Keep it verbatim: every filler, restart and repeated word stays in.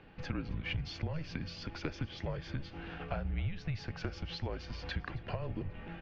to resolution slices, successive slices, and we use these successive slices to compile them